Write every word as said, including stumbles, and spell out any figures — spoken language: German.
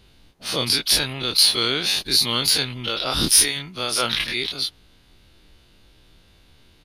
Von siebzehnhundertzwölf bis neunzehnhundertachtzehn war Sankt Peters